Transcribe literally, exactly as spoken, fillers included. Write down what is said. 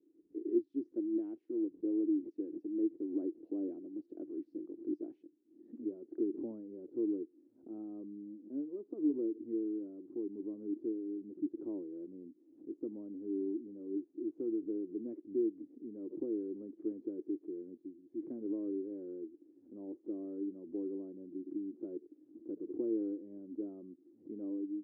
it's just the natural ability to, to make the right play on almost every single possession. Yeah, that's a great point. Yeah, totally. Um, and let's talk a little bit here uh, before we move on maybe to Napheesa Collier. I mean, is someone who, you know, is, is sort of the, the next big, you know, player in Lynx franchise history. I mean, she's, she's kind of already there as an all-star, you know, borderline M V P type type of player. And, um, you know,